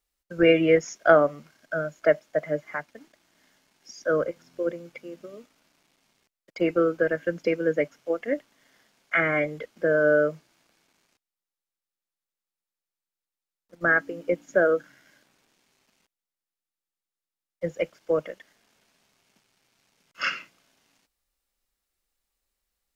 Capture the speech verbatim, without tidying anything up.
various um, uh, steps that has happened. So exporting table, the table, the reference table is exported, and the mapping itself is exported.